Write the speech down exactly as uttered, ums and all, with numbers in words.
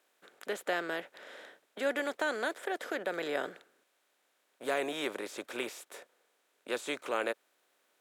Det stämmer. Gör du något annat för att skydda miljön? Jag är en ivrig cyklist. Jag cyklar